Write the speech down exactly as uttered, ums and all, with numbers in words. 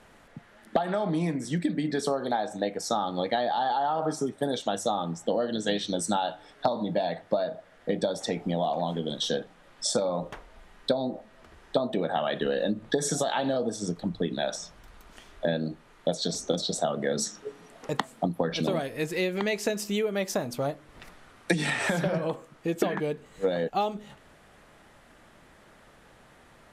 by no means, you can be disorganized and make a song. Like, I, I obviously finish my songs. The organization has not held me back, but it does take me a lot longer than it should. So don't don't do it how I do it. And this is, I know this is a complete mess. And that's just that's just how it goes. It's, unfortunately. It's all right. It's, if it makes sense to you, it makes sense, right? Yeah. So it's all good. Right. Um,